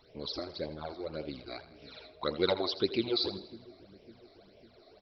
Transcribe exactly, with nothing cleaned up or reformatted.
nos han llamado a la vida. Cuando éramos pequeños